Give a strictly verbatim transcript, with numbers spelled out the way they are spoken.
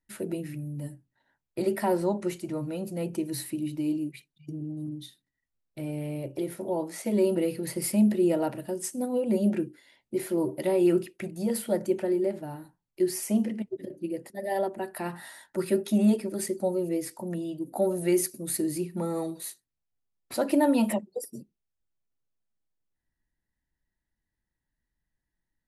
foi bem-vinda. Ele casou posteriormente, né, e teve os filhos dele, os três meninos. É, ele falou, ó, você lembra que você sempre ia lá pra casa? Eu disse, não, eu lembro. Ele falou, era eu que pedi a sua tia para lhe levar. Eu sempre pedi pra tia, traga ela pra cá, porque eu queria que você convivesse comigo, convivesse com os seus irmãos. Só que na minha cabeça,